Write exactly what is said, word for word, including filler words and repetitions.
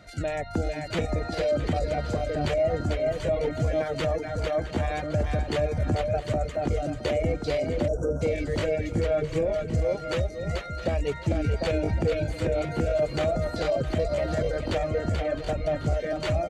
Smack when I kick a chick, motherfucking nervous. So when I roll, roll, I'm at the place, motherfucker, getting bangin'. Every day, struggle, trying to keep those things up, up, up. So sick and never coming, and motherfucking hustle.